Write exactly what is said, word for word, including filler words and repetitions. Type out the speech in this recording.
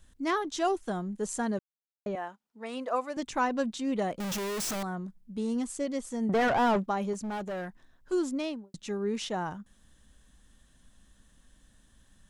Now Jotham, the son of Uzziah, reigned over the tribe of Judah in Jerusalem, being a citizen thereof by his mother, whose name was Jerusha.